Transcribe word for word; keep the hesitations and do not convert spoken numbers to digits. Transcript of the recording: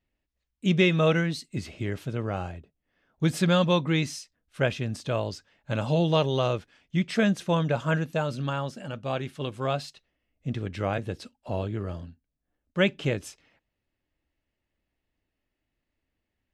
eBay Motors is here for the ride. With some elbow grease, fresh installs, and a whole lot of love, you transformed one hundred thousand miles and a body full of rust into a drive that's all your own. Brake kits